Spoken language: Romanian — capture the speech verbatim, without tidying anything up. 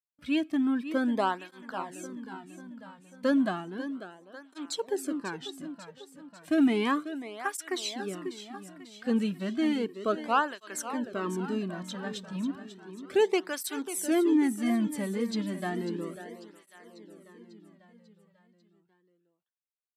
Prietenul tândală în casă. Tândală începe să caște. Femeia cască și ea. Când îi vede păcală căscând pe amândoi în același timp, crede că sunt semne de înțelegere de ale lor.